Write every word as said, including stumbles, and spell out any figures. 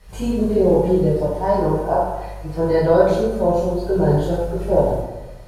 Team-P O P der Verteilung ab, die von der Deutschen Forschungsgemeinschaft gefördert wird.